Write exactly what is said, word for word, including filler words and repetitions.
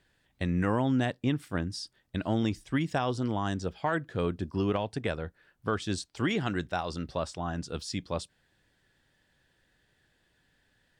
and neural net inference and only three thousand lines of hard code to glue it all together versus three hundred thousand plus lines of C plus plus.